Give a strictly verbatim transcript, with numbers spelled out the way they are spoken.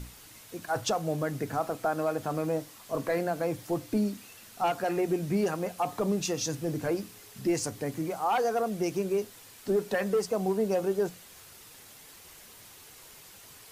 एक अच्छा मूवमेंट दिखा सकता है आने वाले समय में, और कहीं ना कहीं फोर्टी का लेवल भी हमें अपकमिंग सेशंस में दिखाई दे सकते हैं। क्योंकि आज अगर हम देखेंगे तो जो टेन डेज का मूविंग एवरेज है